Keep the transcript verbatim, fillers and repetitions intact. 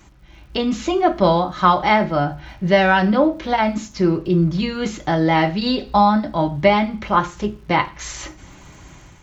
In Singapore, however, there are no plans to introduce a levy on or ban plastic bags